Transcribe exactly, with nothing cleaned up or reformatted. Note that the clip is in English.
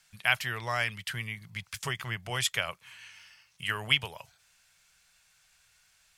after your line between you before you can be a Boy Scout, you're a Weebelo.